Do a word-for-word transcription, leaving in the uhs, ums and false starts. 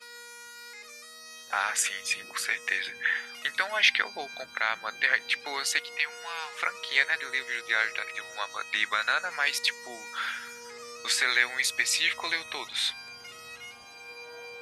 Ah, sim, sim, com certeza. Então acho que eu vou comprar, mano. Tem- Tipo, eu sei que tem uma franquia, né, de livro diário da- de uma de banana, mas tipo, você lê um específico ou leu todos?